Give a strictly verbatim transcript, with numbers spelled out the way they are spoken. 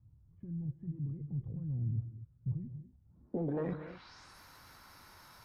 Actuellement célébré en trois langues, russe, anglais